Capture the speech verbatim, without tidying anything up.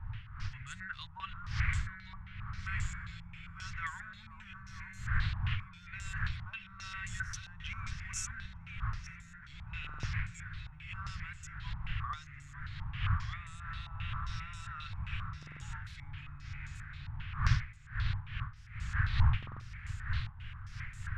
ومن أضل من يدعو من دون الله من لا يستجيب له إلى القيامة وهم عن دعائهم غافلون.